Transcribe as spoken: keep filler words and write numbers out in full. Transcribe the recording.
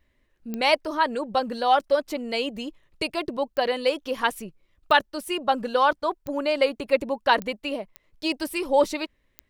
ਮੈਂ ਤੁਹਾਨੂੰ ਬੰਗਲੌਰ ਤੋਂ ਚੇਨੱਈ ਦੀ ਟਿਕਟ ਬੁੱਕ ਕਰਨ ਲਈ ਕਿਹਾ ਸੀ ਪਰ ਤੁਸੀਂ ਬੰਗਲੌਰ ਤੋਂ ਪੁਣੇ ਲਈ ਟਿਕਟ ਬੁੱਕ ਕਰ ਦਿੱਤੀ ਹੈ। ਕੀ ਤੁਸੀਂ ਹੋਸ਼ ਵਿੱਚ